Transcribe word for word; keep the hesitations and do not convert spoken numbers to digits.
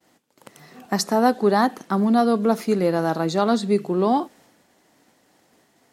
Està decorat amb una doble filera de rajoles bicolor.